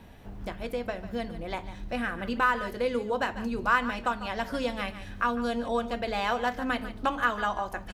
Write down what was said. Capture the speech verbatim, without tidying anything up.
อยากให้เจ๊ไปเป็นเพื่อนหนูนี่แหละไปหามาที่บ้านเลยจะได้รู้ว่าแบบมึงอยู่บ้านไหมตอนนี้แล้วคือยังไงเอาเงินโอนกันไปแล้วแล้วทำไมต้องเอาเราออกจาก